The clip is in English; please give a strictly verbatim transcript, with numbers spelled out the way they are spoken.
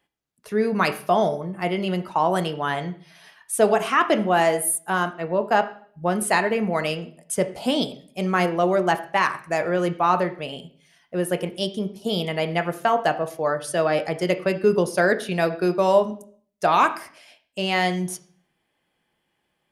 through my phone. I didn't even call anyone. So what happened was um, I woke up one Saturday morning to pain in my lower left back that really bothered me. It was like an aching pain, and I never felt that before. So I, I did a quick Google search, you know, Google Doc, and